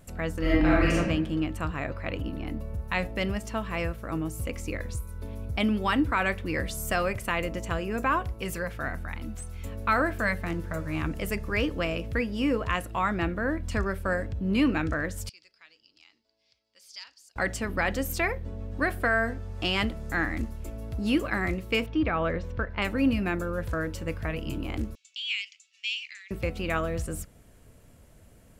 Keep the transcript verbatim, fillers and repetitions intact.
President of retail banking at Telhio Credit Union. I've been with Telhio for almost six years. And one product we are so excited to tell you about is Refer a Friend. Our Refer a Friend program is a great way for you as our member to refer new members to the credit union. The steps are to register, refer, and earn. You earn fifty dollars for every new member referred to the credit union. And they earn fifty dollars as well.